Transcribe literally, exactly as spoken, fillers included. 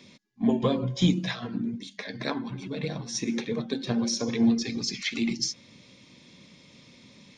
Mu babyitambikagamo ntibari abasirikare bato cyangwa se abari mu nzego ziciriritse.